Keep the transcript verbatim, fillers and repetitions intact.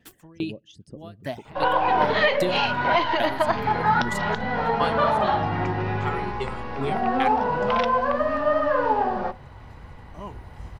free. The what the heck are you doing? How are you doing? We are at